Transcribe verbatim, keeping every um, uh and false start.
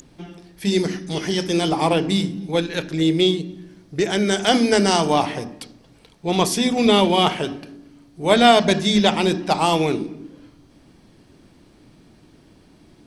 في محيطنا العربي والإقليمي بأن أمننا واحد ومصيرنا واحد ولا بديل عن التعاون